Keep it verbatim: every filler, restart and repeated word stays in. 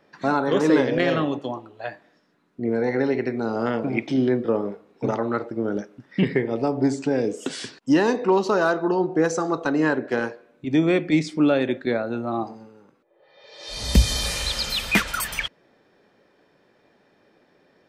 அதான் நிறைய கடையில் எண்ணெயெல்லாம் ஊற்றுவாங்கல்ல, நீ நிறைய கடையில் கேட்டீங்கன்னா இட்லின்றாங்க ஒரு அரை மணி நேரத்துக்கு மேலே. அதுதான் பிஸ்னஸ். ஏன் க்ளோஸாக யார் கூடவும் பேசாமல் தனியாக இருக்க? இதுவே பீஸ்ஃபுல்லாக இருக்குது. அதுதான்.